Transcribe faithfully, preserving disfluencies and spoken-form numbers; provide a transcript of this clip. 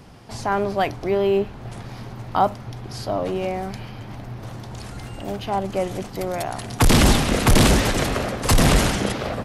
Sound is like really up, so yeah. I'm gonna try to get a victory royale.